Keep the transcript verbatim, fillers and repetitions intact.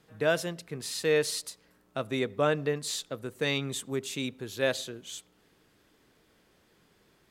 doesn't consist of the abundance of the things which he possesses.